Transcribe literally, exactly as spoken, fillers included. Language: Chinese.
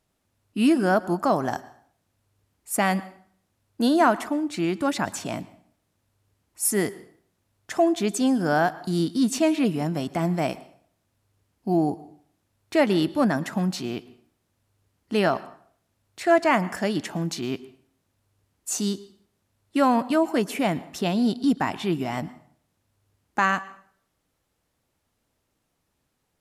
余额不够了。三，您要充值多少钱？四，充值金额以一千日元为单位。五，这里不能充值。六，车站可以充值。七，用优惠券便宜一百日元。八。